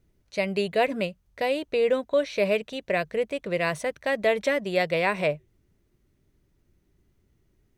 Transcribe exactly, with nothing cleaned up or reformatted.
चंडीगढ़ में कई पेड़ों को शहर की प्राकृतिक विरासत का दर्जा दिया गया है।